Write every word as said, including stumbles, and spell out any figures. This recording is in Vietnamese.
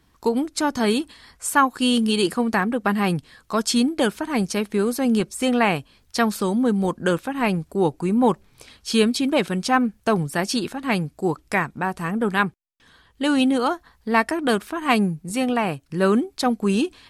cũng cho thấy sau khi Nghị định không tám được ban hành, có chín đợt phát hành trái phiếu doanh nghiệp riêng lẻ trong số mười một đợt phát hành của quý một, chiếm chín mươi bảy phần trăm tổng giá trị phát hành của cả ba tháng đầu năm. Lưu ý nữa là các đợt phát hành riêng lẻ lớn trong quý